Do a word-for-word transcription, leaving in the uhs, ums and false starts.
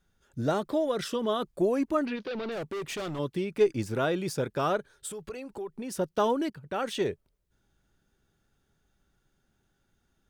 લાખો વર્ષોમાં કોઈ પણ રીતે મને અપેક્ષા નહોતી કે ઇઝરાયેલી સરકાર સુપ્રીમ કોર્ટની સત્તાઓને ઘટાડશે.